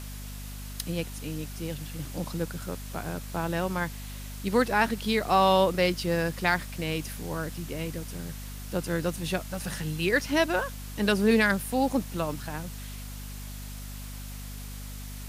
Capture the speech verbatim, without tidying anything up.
Inject, injecteren is misschien een ongelukkige pa uh, parallel, maar je wordt eigenlijk hier al een beetje klaargekneed voor het idee dat, er, dat, er, dat, we, zo, dat we geleerd hebben en dat we nu naar een volgend plan gaan.